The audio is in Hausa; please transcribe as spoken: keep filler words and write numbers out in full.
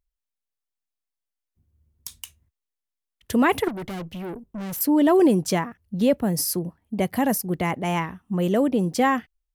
Tumatir guda biyu masu launin ja gefensu da karas guda ɗaya mai launin ja